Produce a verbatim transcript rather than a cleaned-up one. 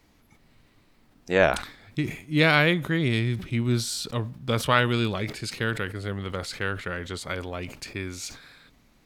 Yeah. Yeah, I agree. He, he was. A, that's why I really liked his character. I consider him the best character. I just I liked his